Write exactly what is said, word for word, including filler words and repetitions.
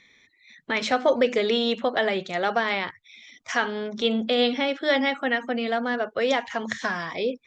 หมายชอบพวกเบเกอรี่พวกอะไรอย่างเงี้ยแล้วมายอ่ะทำกินเองให้เพื่อนให้คนนั้นคนนี้แล้วมายแบบเอ้ยอยากทำขาย